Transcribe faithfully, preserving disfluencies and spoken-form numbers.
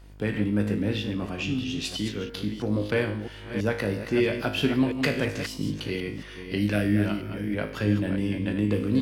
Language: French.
de l'hématémèse, une hémorragie digestive qui, pour mon père, Isaac, a été absolument cataclysmique et, et il a eu, a eu après une année, une année d'agonie.